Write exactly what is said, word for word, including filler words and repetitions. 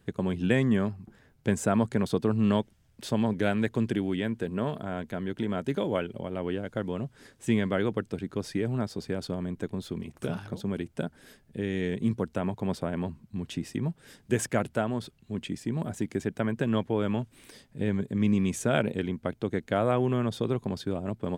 que como isleños pensamos que nosotros no somos grandes contribuyentes, ¿no?, al cambio climático o, al, o a la huella de carbono. Sin embargo, Puerto Rico sí es una sociedad sumamente consumista, claro. consumerista. Eh, importamos, como sabemos, muchísimo. Descartamos muchísimo. Así que ciertamente no podemos eh, minimizar el impacto que cada uno de nosotros como ciudadanos podemos